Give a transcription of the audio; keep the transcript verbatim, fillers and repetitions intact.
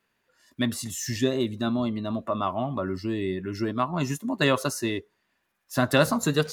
Même si le sujet est évidemment éminemment pas marrant, bah, le jeu est le jeu est marrant et justement d'ailleurs ça c'est c'est intéressant de se dire